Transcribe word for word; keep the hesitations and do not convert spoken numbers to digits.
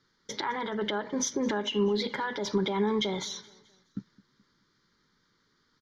Er ist einer der bedeutendsten deutschen Musiker des modernen Jazz.